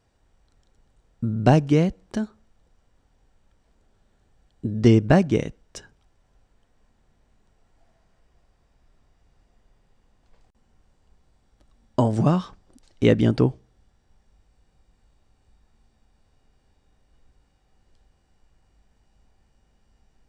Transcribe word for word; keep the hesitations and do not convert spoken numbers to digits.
Baguette, des baguettes. Au revoir et à bientôt.